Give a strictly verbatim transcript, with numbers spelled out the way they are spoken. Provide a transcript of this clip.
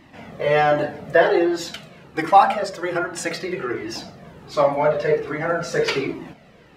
And that is, the clock has three hundred sixty degrees, so I'm going to take three hundred sixty